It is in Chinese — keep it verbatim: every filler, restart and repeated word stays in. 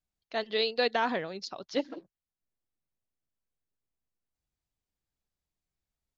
感觉营队大家很容易吵架。